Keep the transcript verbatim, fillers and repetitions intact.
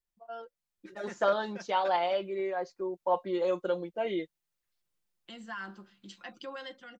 dançante, alegre. Acho que o pop entra muito aí. Exato. E, tipo, é porque o eletrônico